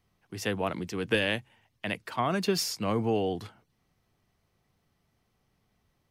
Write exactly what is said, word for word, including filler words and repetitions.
we said, why don't we do it there? And it kind of just snowballed